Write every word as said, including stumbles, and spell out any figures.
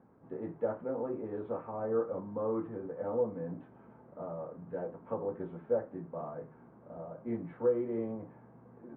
It definitely is a higher emotive element uh, that the public is affected by. Uh, in trading,